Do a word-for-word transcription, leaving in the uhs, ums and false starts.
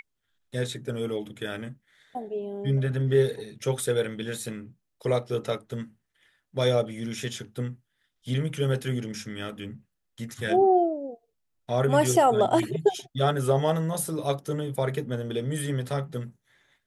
Gerçekten öyle olduk yani. Tabii ya. Dün dedim bir e, çok severim bilirsin. Kulaklığı taktım. Bayağı bir yürüyüşe çıktım. yirmi kilometre yürümüşüm ya dün. Git gel. Oo, Harbi diyorum maşallah. yani hiç yani zamanın nasıl aktığını fark etmedim bile. Müziğimi taktım.